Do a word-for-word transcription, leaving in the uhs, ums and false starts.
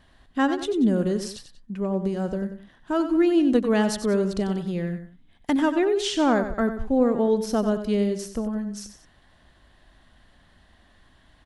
Haven't you noticed, drawled the other, how green the grass grows down here, and how very sharp are poor old Sabatier's thorns?